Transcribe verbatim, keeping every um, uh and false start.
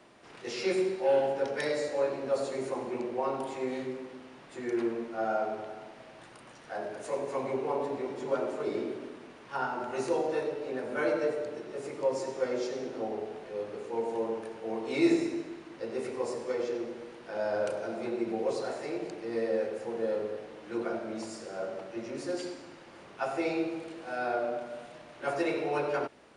the shift of the base oil industry from Group one to to um, and from from Group one to Group two and three have resulted in a very dif difficult situation, or uh, for for or is a difficult situation, uh, and will be worse, I think, uh, for the lube and grease uh, producers. I think uh, naphthalene oil can